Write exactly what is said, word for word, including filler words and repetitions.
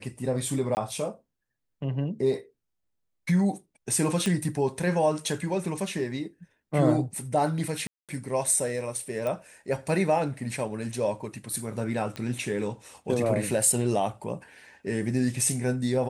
che tiravi sulle braccia Mhm. e più se lo facevi tipo tre volte, cioè più volte lo facevi, Ah, più danni facevi, più grossa era la sfera e appariva anche, diciamo, nel gioco, tipo si guardava in alto nel cielo che o tipo vai. riflessa nell'acqua e vedevi che si ingrandiva